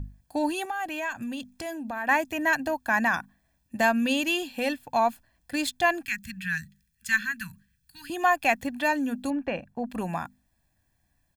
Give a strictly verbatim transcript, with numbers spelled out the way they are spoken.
ᱠᱳᱦᱤᱢᱟ ᱨᱮᱭᱟᱜ ᱢᱤᱫᱴᱟᱝ ᱵᱟᱰᱟᱭ ᱛᱮᱱᱟᱜ ᱫᱚ ᱠᱟᱱᱟ ᱫᱟ Marie help of Christian cathedral, ᱡᱟᱦᱟᱸ ᱫᱚ ᱠᱳᱦᱤᱢᱟ ᱠᱮᱛᱷᱮᱰᱨᱟᱞ ᱧᱩᱛᱩᱢ ᱛᱮ ᱩᱯᱨᱩᱢᱟ ᱾